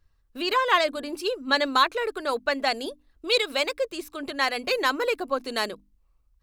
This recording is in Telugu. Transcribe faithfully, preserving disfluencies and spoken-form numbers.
విరాళాల గురించి మనం మాట్లాడుకున్న ఒప్పందాన్ని మీరు వెనక్కి తీసుకుంటున్నారంటే నమ్మలేకపోతున్నాను.